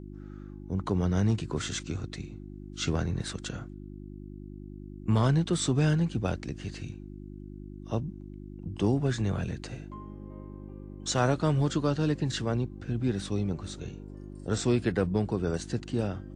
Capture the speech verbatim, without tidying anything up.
उनको मनाने की कोशिश की होती, शिवानी ने सोचा। मां ने तो सुबह आने की बात लिखी थी, अब दो बजने वाले थे। सारा काम हो चुका था, लेकिन शिवानी फिर भी रसोई में घुस गई। रसोई के डब्बों को व्यवस्थित किया